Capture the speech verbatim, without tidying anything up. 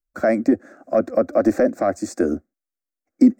omkring det, og, og, og det fandt faktisk sted. En